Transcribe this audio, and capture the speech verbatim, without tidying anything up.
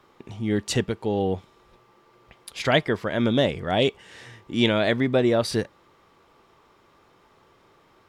your typical striker for M M A, right? You know, everybody else